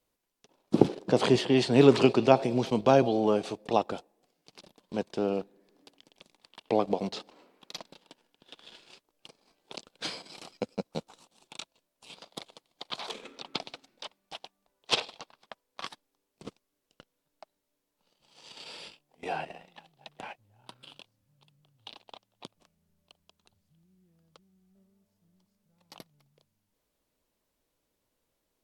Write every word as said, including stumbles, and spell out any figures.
Ik had gisteren een hele drukke dag. Ik moest mijn Bijbel even plakken. Met uh, plakband. Ja, ja, ja, ja, ja.